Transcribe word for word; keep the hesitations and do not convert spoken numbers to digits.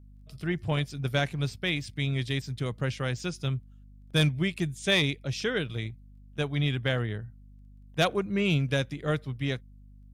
the three points in the vacuum of space being adjacent to a pressurized system, then we could say assuredly that we need a barrier. That would mean that the Earth would be a